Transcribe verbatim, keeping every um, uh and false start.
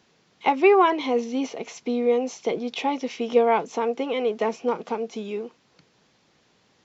everyone has this experience that you try to figure out something and it does not come to you